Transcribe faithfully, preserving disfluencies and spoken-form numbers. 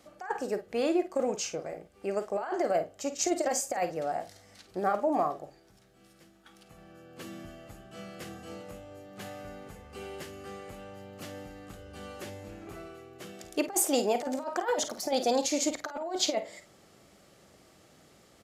Так ее перекручиваем и выкладываем, чуть-чуть растягивая, на бумагу. И последнее, это два краешка, посмотрите, они чуть-чуть короче.